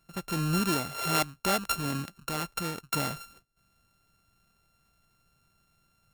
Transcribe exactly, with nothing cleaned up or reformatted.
that the media had dubbed him Doctor Death.